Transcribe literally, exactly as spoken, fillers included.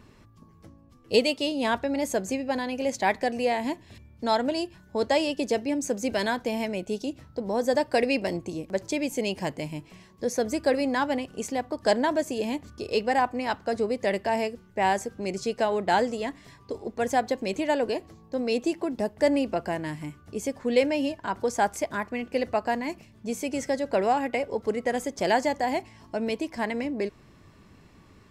ये देखिए यहाँ पे मैंने सब्ज़ी भी बनाने के लिए स्टार्ट कर लिया है। नॉर्मली होता ही है कि जब भी हम सब्ज़ी बनाते हैं मेथी की तो बहुत ज़्यादा कड़वी बनती है, बच्चे भी इसे नहीं खाते हैं। तो सब्ज़ी कड़वी ना बने इसलिए आपको करना बस ये है कि एक बार आपने आपका जो भी तड़का है प्याज मिर्ची का वो डाल दिया, तो ऊपर से आप जब मेथी डालोगे तो मेथी को ढककर नहीं पकाना है, इसे खुले में ही आपको सात से आठ मिनट के लिए पकाना है, जिससे कि इसका जो कड़वाहट है वो पूरी तरह से चला जाता है और मेथी खाने में बिल्कुल